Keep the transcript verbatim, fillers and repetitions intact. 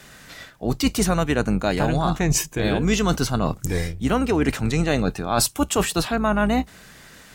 오티티 산업이라든가 영화, 콘텐츠들, 네, 어뮤즈먼트 산업 네. 이런 게 오히려 경쟁자인 것 같아요. 아 스포츠 없이도 살만하네.